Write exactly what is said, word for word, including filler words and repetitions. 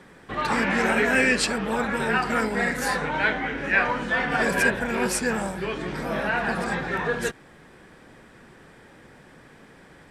To je bila najveća borba u Kragujevcu, jer se prenosila